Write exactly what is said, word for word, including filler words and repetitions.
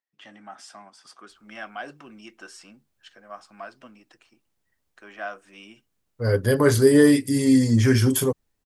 de animação, essas coisas, pra mim é a mais bonita, assim. Acho que é a animação mais bonita que, que eu já vi. É, Demon Slayer e Jujutsu no